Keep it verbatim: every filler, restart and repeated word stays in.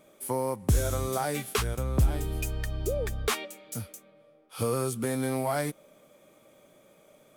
for a better life, better life. Uh, husband and wife.